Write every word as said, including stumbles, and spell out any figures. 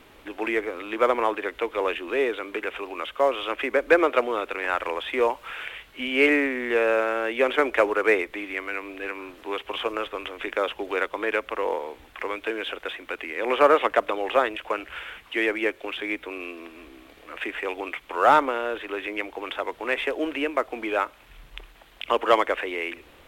volia, li va demanar al director que l'ajudés amb ell a fer algunes coses, en fi, vam entrar en una determinada relació i ell eh, i jo ens vam caure bé, diríem, érem, érem dues persones, doncs, en fi, cadascú era com era, però, però vam tenir una certa simpatia. I aleshores, al cap de molts anys, quan jo ja havia aconseguit un, en fi, fer alguns programes i la gent ja em començava a conèixer, un dia em va convidar al programa que feia ell.